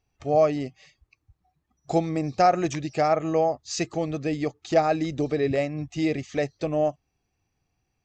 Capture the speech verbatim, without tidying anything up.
puoi commentarlo e giudicarlo secondo degli occhiali dove le lenti riflettono